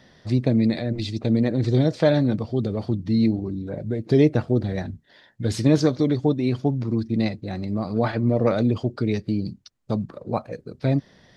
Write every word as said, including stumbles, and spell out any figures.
فيتامين آه، مش فيتامينات، الفيتامينات فعلا انا باخدها، باخد دي وابتديت اخدها يعني. بس في ناس بقى بتقول لي خد ايه، خد بروتينات يعني. ما- واحد مره قال لي خد كرياتين. طب وا- فاهم؟